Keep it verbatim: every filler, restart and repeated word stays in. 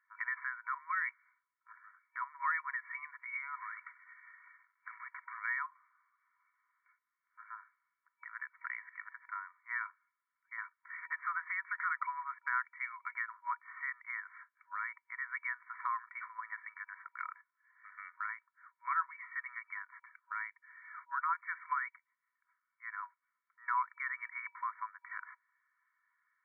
And it says, don't worry. Don't worry when it seems to you like we can prevail. Mm-hmm. Give it its space, give it its time. Yeah. Yeah. And so this answer kind of calls us back to, again, what sin is, right? It is against the sovereignty, holiness, and goodness of God. Mm-hmm. Right? What are we sinning against, right? We're not just like, you know, not getting an A plus on the test.